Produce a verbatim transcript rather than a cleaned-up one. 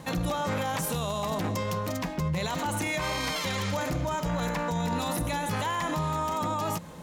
Tu abrazo, de la pasión que cuerpo a cuerpo nos gastamos.